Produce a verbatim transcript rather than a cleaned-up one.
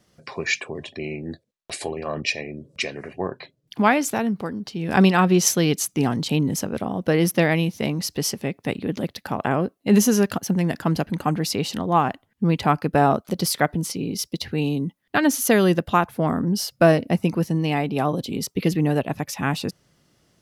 push towards being a fully on-chain generative work. Why is that important to you? I mean, obviously it's the on-chainness of it all, but is there anything specific that you would like to call out? And this is a, something that comes up in conversation a lot when we talk about the discrepancies between not necessarily the platforms, but I think within the ideologies, because we know that F X Hash is